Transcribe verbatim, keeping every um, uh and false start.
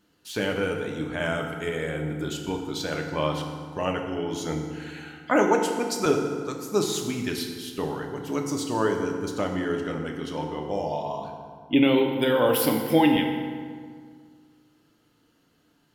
Santa that you have in this book, the Santa Claus Chronicles, and I don't know, what's what's the what's the sweetest story? What's what's the story that this time of year is going to make us all go, aw? You know, there are some poignant